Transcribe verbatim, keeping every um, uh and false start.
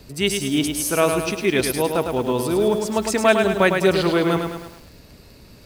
Здесь есть сразу четыре слота под о зэ у с максимальным поддерживаемым